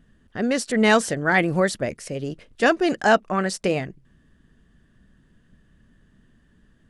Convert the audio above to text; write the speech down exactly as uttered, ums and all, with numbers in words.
"I'm Mister Nelson, riding horseback," said he, jumping up on a stand.